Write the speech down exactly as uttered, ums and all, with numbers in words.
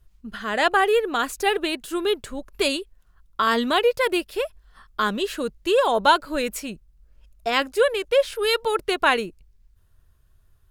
ভাড়া বাড়ির মাস্টার বেডরুমে ঢুকতেই আলমারিটা দেখে আমি সত্যিই অবাক হয়েছি। একজন এতে শুয়ে পড়তে পারে!